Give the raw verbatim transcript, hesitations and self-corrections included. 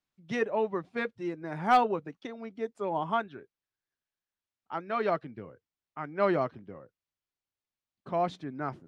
get over fifty and the hell with it. Can we get to one hundred? I know y'all can do it. I know y'all can do it. Cost you nothing.